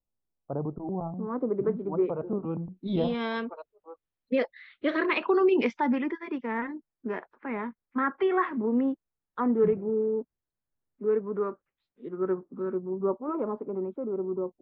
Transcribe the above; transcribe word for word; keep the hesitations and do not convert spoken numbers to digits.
pada butuh uang. Semua tiba-tiba jadi Semua pada turun. Iya. Iya. Pada turun. Ya, ya karena ekonomi nggak stabil itu tadi kan, nggak apa ya, matilah bumi tahun dua ribu dua puluh dua ribu dua puluh ya masuk Indonesia dua ribu dua puluh